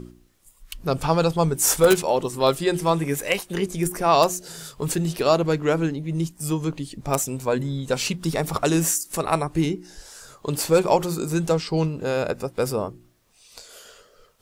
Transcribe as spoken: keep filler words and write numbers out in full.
Dann fahren wir das mal mit zwölf Autos, weil vierundzwanzig ist echt ein richtiges Chaos und finde ich gerade bei Gravel irgendwie nicht so wirklich passend, weil die, da schiebt dich einfach alles von A nach B und zwölf Autos sind da schon äh, etwas besser.